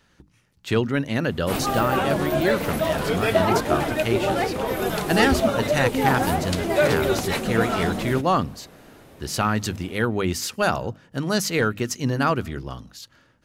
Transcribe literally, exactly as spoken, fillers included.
Children and adults die every year from asthma and its complications. An asthma attack happens in the paths that carry air to your lungs. The sides of the airways swell unless air gets in and out of your lungs.